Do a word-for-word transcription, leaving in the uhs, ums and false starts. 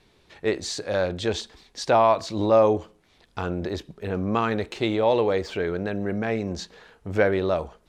It's uh, just starts low and is in a minor key all the way through and then remains very low.